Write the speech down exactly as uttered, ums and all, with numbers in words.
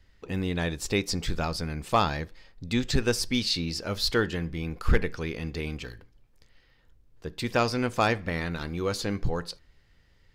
in the United States in two thousand five due to the species of sturgeon being critically endangered. The two thousand five ban on U S imports